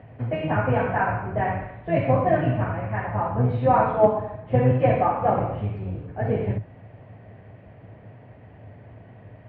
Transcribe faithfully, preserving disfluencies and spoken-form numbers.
非常非常大的负担。所以从这个立场来看的话，我们希望说全民健保要永续经营，而且全。